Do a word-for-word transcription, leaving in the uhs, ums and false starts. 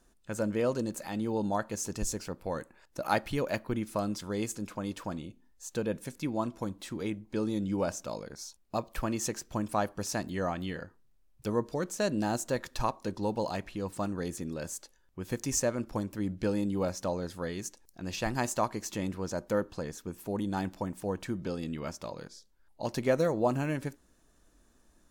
has unveiled in its annual market statistics report that I P O equity funds raised in twenty twenty stood at fifty-one point two eight billion U S dollars, up twenty-six point five percent year on year. The report said Nasdaq topped the global I P O fundraising list with fifty-seven point three billion U S dollars raised, and the Shanghai Stock Exchange was at third place with forty-nine point four two billion U S dollars. Altogether, one hundred fifty